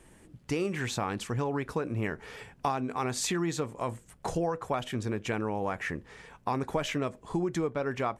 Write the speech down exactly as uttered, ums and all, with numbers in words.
danger signs for Hillary Clinton here on, on a series of, of core questions in a general election. On the question of who would do a better job